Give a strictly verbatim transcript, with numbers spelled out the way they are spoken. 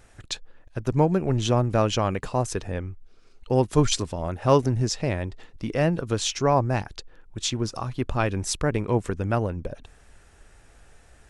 At the moment when Jean Valjean accosted him, old Fauchelevent held in his hand the end of a straw mat which he was occupied in spreading over the melon bed.